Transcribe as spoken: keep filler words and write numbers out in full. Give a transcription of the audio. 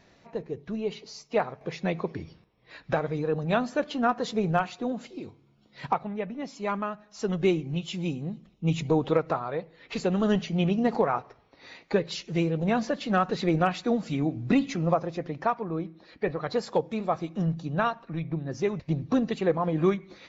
că tu ești stear pășnai copii, dar vei rămâne însărcinată și vei naște un fiu. Acum ia bine seama să nu bei nici vin, nici băutură tare și să nu mănânci nimic necurat, căci vei rămâne însărcinată și vei naște un fiu, briciul nu va trece prin capul lui, pentru că acest copil va fi închinat lui Dumnezeu din pântecele mamei lui